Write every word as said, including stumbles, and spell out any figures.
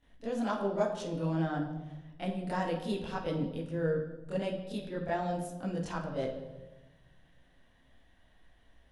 there's an awful ruction going on, and you gotta keep hopping if you're gonna keep your balance on the top of it.